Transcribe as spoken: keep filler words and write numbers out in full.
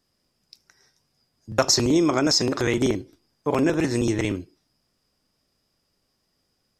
Ddeqs n yimeɣnasen iqbayliyen uɣen abrid n yidrimen.